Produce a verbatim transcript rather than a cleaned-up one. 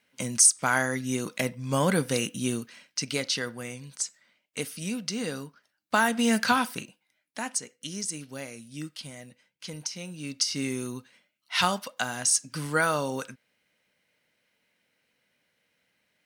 inspire you, and motivate you to get your wings? If you do, buy me a coffee. That's an easy way you can continue to help us grow